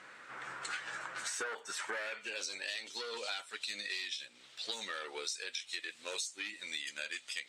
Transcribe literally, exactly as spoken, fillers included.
Self-described as an Anglo-African Asian, Plomer was educated mostly in the United Kingdom.